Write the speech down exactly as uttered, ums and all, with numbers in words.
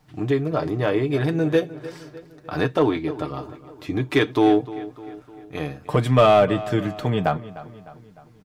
문제 있는 거 아니냐 얘기를 했는데 안 했다고 얘기했다가 뒤늦게 또 예. 거짓말이 들통이 남